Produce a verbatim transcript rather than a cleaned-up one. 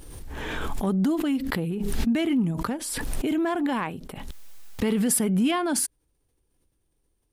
O du vaikai, berniukas ir mergaitė, per visą dieną